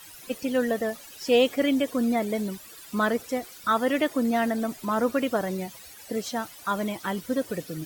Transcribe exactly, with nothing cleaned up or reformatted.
വയറ്റിലുള്ളത് ശേഖറിന്റെ കുഞ്ഞല്ലെന്നും മറിച്ച് അവരുടെ കുഞ്ഞാണെന്നും മറുപടി പറഞ്ഞ് തൃഷ അവനെ അത്ഭുതപ്പെടുത്തുന്നു.